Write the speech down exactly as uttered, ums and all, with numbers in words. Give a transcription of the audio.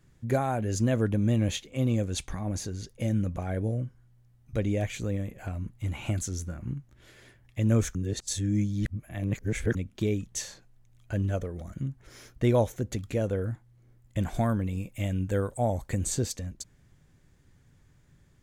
God has never diminished any of his promises in the Bible, but he actually um, enhances them. And those this to and negate another one. They all fit together in harmony, and they're all consistent.